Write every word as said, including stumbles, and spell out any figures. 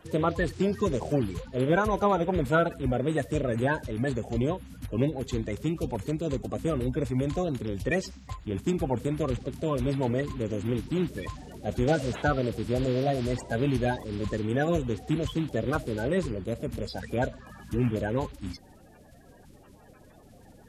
Este martes cinco de julio. El verano acaba de comenzar y Marbella cierra ya el mes de junio con un ochenta y cinco por ciento de ocupación, un crecimiento entre el tres y el cinco por ciento respecto al mismo mes de dos mil quince. La ciudad se está beneficiando de la inestabilidad en determinados destinos internacionales, lo que hace presagiar un verano histórico.